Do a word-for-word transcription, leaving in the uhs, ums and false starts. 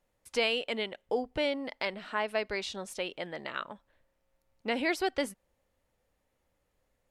Stay in an open and high vibrational state in the now. Now here's what this